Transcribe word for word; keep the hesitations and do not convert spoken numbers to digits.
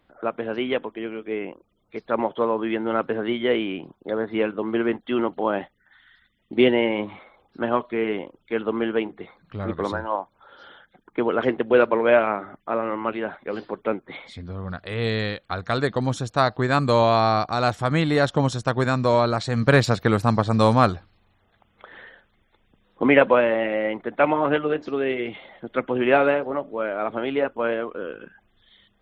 la pesadilla, porque yo creo que, que estamos todos viviendo una pesadilla y, y a ver si el dos mil veintiuno pues viene mejor que, que el dos mil veinte. Claro, y por lo sí. menos que la gente pueda volver a, a la normalidad, que es lo importante. Sin duda alguna. Eh, alcalde, ¿cómo se está cuidando a, a las familias? ¿Cómo se está cuidando a las empresas que lo están pasando mal? Pues mira, pues intentamos hacerlo dentro de nuestras posibilidades. Bueno, pues a las familias, pues eh,